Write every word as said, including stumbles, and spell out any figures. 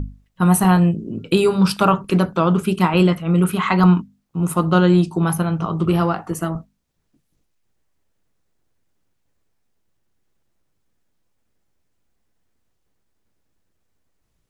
فمثلا ايه يوم مشترك كده بتقعدوا فيه كعيلة تعملوا فيه حاجة م- مفضلة ليكوا مثلا تقضوا بيها وقت سوا؟